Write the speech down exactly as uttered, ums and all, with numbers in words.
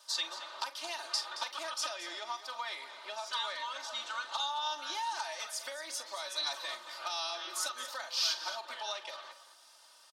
Single? I can't. I can't tell you. You'll have to wait. You'll have Sound to wait. Voice, you direct? Um, yeah. It's very surprising, I think. Um, it's something fresh. I hope people like it.